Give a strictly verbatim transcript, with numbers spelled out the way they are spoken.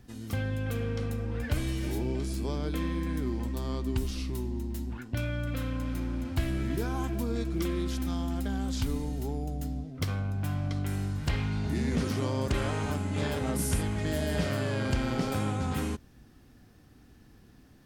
Звалив на душу, якби Кришна не живу, и жора не на себе.